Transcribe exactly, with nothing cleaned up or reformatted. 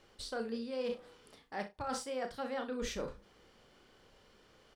sanglier a passé à travers l'eau chaude.